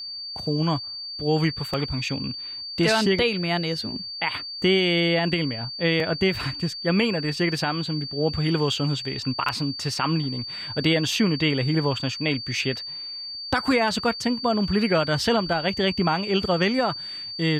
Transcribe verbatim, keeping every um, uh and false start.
kroner bruger vi på folkepensionen. Det, det var en cirka... del mere end S U'en. Ja, det er en del mere. Øh, og det er faktisk, jeg mener, det er cirka det samme, som vi bruger på hele vores sundhedsvæsen, bare sådan til sammenligning. Og det er en syvende del af hele vores nationalbudget. Der kunne jeg altså godt tænke mig nogle politikere, der selvom der er rigtig, rigtig mange ældre vælgere, øh,